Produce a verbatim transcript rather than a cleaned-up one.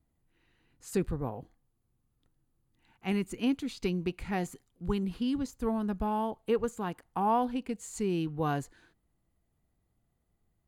Super Bowl. And it's interesting because when he was throwing the ball, it was like all he could see was